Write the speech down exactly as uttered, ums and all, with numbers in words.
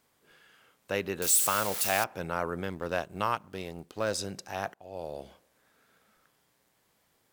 They did a spinal tap, and I remember that not being pleasant at all.